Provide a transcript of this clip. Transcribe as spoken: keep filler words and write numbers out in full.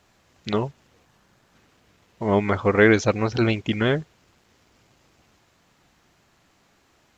¿no? O mejor regresarnos el veintinueve.